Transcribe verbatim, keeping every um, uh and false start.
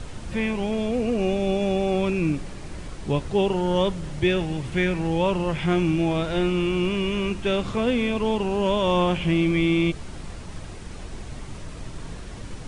وقل رب اغفر وارحم وأنت خير الراحمين.